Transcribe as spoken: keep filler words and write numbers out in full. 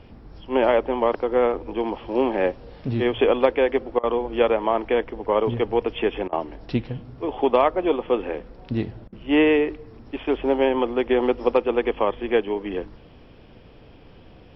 उसमें आयत मुबारका का जो मफहूम है कि उसे अल्लाह कह के पुकारो या रहमान कह के पुकारो, उसके बहुत अच्छे अच्छे नाम है। ठीक है। तो खुदा का जो लफ्ज है जी, ये इस सिलसिले में मतलब कि हमें तो पता चला कि फारसी का जो भी है